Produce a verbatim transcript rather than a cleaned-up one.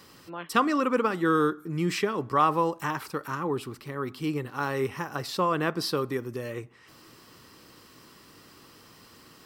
more. Tell me a little bit about your new show, Bravo After Hours with Carrie Keegan. I ha- I saw an episode the other day.